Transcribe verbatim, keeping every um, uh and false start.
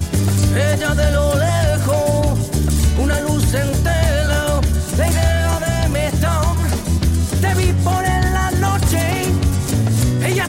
Ella de lo lejos, una luz entera, la idea de mi town. Te vi por en la noche, ella